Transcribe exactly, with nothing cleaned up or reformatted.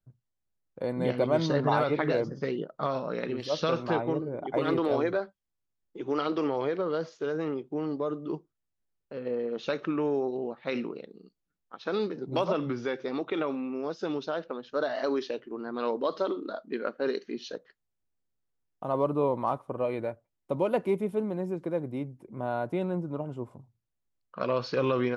لان يعني كمان مش من شايف انها بقت حاجه المعايير. اساسيه، اه يعني مش بالظبط، شرط يكون المعايير يكون عنده عليت قوي. موهبه، يكون عنده الموهبه بس لازم يكون برضو آه، شكله حلو يعني. عشان البطل بالظبط. بالذات يعني، ممكن لو ممثل مساعد فمش فارق قوي شكله، انما لو بطل لا بيبقى فارق فيه الشكل. انا برضو معاك في الرأي ده. طب بقول لك ايه، في فيلم نزل كده جديد، ما تيجي ننزل نروح نشوفه؟ خلاص يلا بينا.